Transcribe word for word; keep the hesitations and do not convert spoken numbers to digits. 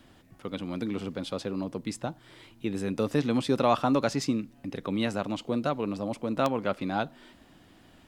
porque en su momento incluso se pensó hacer una autopista, y desde entonces lo hemos ido trabajando casi sin, entre comillas, darnos cuenta, porque nos damos cuenta porque al final